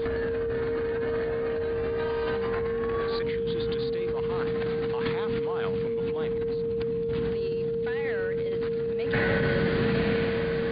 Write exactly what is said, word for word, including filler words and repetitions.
chooses to stay behind, a half mile from the flames. The fire is making